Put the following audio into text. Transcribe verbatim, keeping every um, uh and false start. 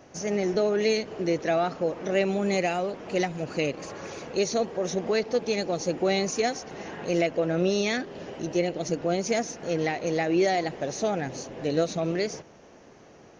Hacen el doble de trabajo remunerado que las mujeres. Eso, por supuesto, tiene consecuencias en la economía y tiene consecuencias en la, en la vida de las personas, de los hombres.